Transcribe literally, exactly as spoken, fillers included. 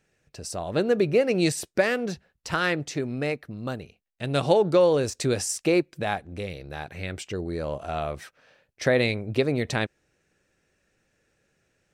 to solve. In the beginning, you spend time to make money. And the whole goal is to escape that game, that hamster wheel of trading, giving your time